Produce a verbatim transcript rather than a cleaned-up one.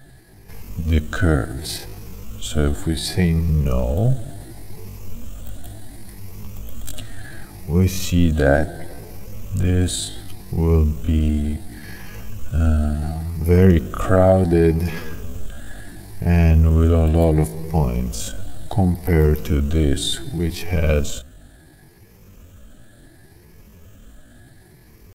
the curves. So if we say no, we see that this will be uh, very crowded and with a lot of points compared to this, which has